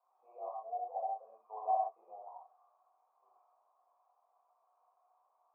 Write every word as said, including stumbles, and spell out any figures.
we are more often prolactin or not.